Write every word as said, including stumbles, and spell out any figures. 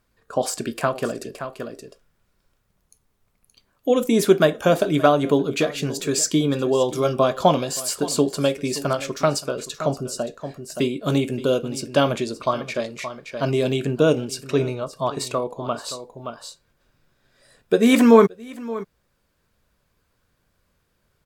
Cost to be calculated. calculated. All of these would make perfectly valuable objections to a scheme in the world run by economists that sought to make these financial transfers to compensate for the uneven burdens of damages of climate change and the uneven burdens of cleaning up our historical mess. But the even more